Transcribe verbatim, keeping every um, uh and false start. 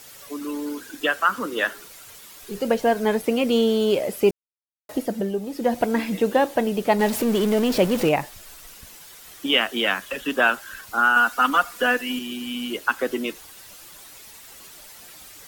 dua puluh tiga tahun ya. Itu bachelor nursingnya di Sydney, sebelumnya sudah pernah juga pendidikan nursing di Indonesia gitu ya? Iya, iya. Saya sudah uh, tamat dari Akademi